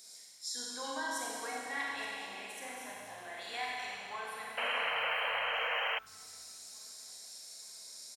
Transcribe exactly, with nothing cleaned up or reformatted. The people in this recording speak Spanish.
Su tumba se encuentra en la iglesia de Santa María en Wolfenbüttel.